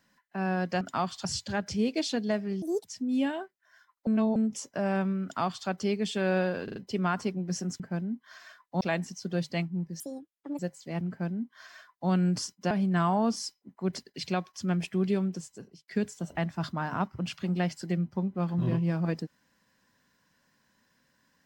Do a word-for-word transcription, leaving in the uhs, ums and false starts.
Äh, dann auch das strategische Level liegt mir und ähm, auch strategische Thematiken ein bisschen zu können und Kleinste zu durchdenken, bis sie umgesetzt werden können. Und darüber hinaus, gut, ich glaube zu meinem Studium, das, ich kürze das einfach mal ab und springe gleich zu dem Punkt, warum mhm. wir hier heute